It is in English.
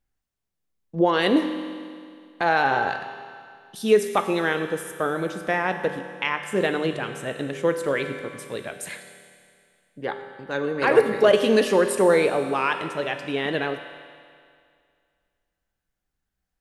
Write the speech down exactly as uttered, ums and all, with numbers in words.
One, uh, he is fucking around with his sperm, which is bad, but he accidentally dumps it. In the short story, he purposefully dumps it. Yeah, I'm glad we made I was trade. liking the short story a lot until I got to the end, and I was